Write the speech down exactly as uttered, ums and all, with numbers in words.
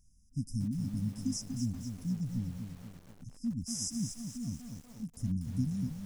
He came out and kissed me through the hole. He was so hot, he couldn't get out.